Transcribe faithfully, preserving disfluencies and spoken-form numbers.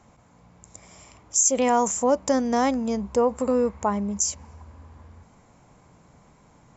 сериал фото на недобрую память